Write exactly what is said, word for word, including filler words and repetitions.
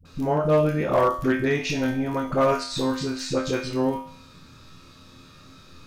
Mortality or predation on human-caused sources such as drought.